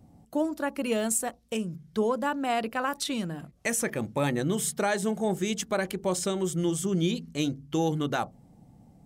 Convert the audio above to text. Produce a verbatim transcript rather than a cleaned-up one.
contra a criança em toda a América Latina. Essa campanha nos traz um convite para que possamos nos unir em torno da